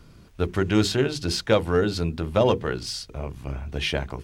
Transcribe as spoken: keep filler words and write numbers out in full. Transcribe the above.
the producers, discoverers, and developers of uh, the Shackleton.